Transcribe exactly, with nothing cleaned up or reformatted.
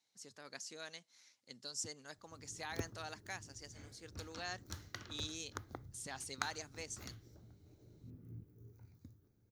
ciertas ocasiones, entonces no es como que se haga en todas las casas, se hace en un cierto lugar y se hace varias veces.